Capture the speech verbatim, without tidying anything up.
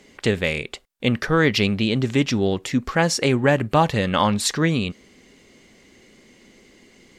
Activate, encouraging the individual to press a red button on screen.